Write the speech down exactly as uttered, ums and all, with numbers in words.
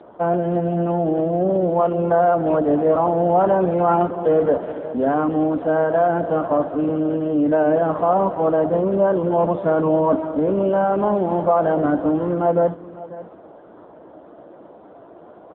وَلَّى مُدْبِرًا وَلَمْ يُعَقِّبْ يَا موسى لا تخف إني لا يخاف لدي المرسلون إلا من ظلم ثم بدل